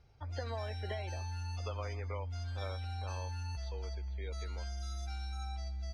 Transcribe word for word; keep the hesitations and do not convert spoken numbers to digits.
Natten var det för dig då? Ja, det var inget bra. Jag har sovit i fyra timmar.